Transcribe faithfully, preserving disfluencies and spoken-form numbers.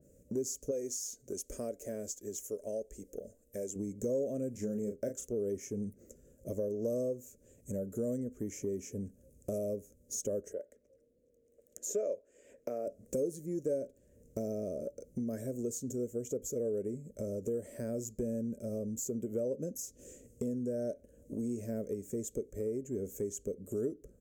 This place, this podcast, is for all people as we go on a journey of exploration of our love and our growing appreciation of Star Trek. So, uh, those of you that uh, might have listened to the first episode already, uh, there has been um, some developments in that we have a Facebook page, we have a Facebook group.